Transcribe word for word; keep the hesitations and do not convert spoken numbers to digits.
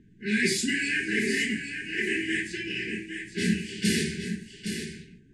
I smell everything.